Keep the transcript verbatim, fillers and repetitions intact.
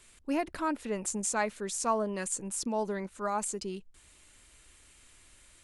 We had confidence in Cypher's sullenness and smoldering ferocity.